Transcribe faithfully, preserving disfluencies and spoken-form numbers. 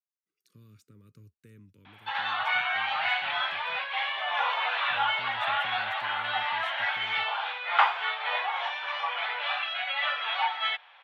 haastamaan tuohon tempoon, mitä tällaista